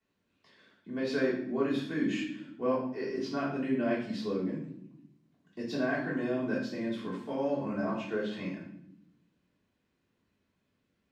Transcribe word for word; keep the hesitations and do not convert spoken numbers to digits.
You may say, what is FOOSH? Well, it's not the new Nike slogan. It's an acronym that stands for Fall on an Outstretched Hand.